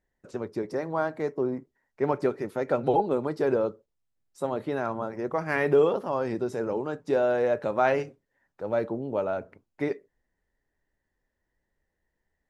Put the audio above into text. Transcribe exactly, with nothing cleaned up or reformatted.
Chơi mặt trượt chán quá, cái tôi cái mặt trượt thì phải cần bốn người mới chơi được. Xong rồi khi nào mà chỉ có hai đứa thôi thì tôi sẽ rủ nó chơi cờ vây. Cờ vây cũng gọi là cái